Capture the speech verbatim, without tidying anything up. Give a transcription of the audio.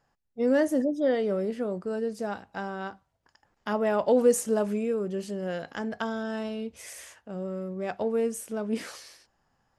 没关系，就是有一首歌就叫呃，I will always love you，就是 And I，呃，will always love you。